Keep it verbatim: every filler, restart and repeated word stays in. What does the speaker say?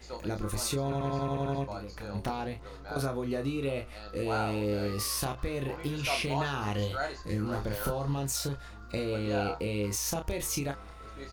la professione, cantare, cosa voglia dire eh, saper inscenare eh, una performance e, e sapersi raccontare